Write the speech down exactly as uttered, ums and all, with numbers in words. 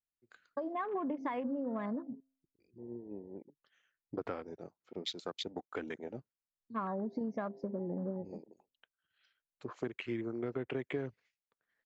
वही ना, वो डिसाइड नहीं हुआ है ना। हम्म, बता देना फिर उस हिसाब से बुक कर लेंगे ना। हाँ, उसी हिसाब से कर लेंगे वो तो। हम्म, तो फिर खीर गंगा का ट्रैक है,